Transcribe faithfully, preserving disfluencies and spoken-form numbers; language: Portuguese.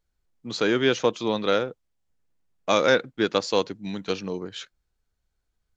Não sei, eu vi as fotos do André. Ah, é, devia estar só tipo muitas nuvens.